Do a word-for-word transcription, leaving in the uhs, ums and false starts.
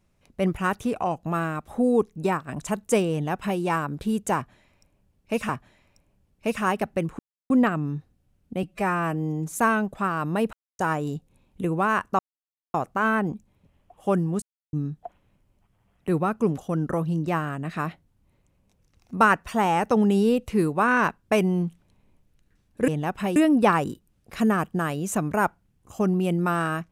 เป็นพระที่ออกมาพูดอย่างชัดเจนและพยายามที่จะให้ค่ะคล้ายๆกับเป็นผู้นำในการสร้างความไม่พอใจหรือว่าต่อต้านคนมุสลิมหรือว่ากลุ่มคนโรฮิงญานะคะบาดแผลตรงนี้ถือว่าเป็นเรื่องและภัยเรื่องใหญ่ขนาดไหนสำหรับคนเมียนมา